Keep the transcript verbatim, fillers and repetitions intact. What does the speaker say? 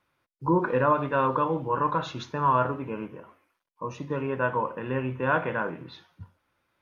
Guk erabakita daukagu borroka sistema barrutik egitea, auzitegietako helegiteak erabiliz.